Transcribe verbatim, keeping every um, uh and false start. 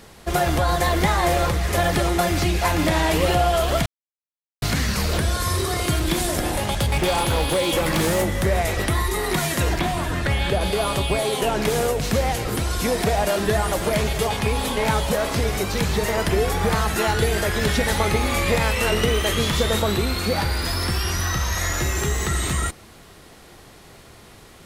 You better learn away from me now. 펼치게 직전에 불감 달리나기 전에 멀리 가 달리나기 전에 멀리 가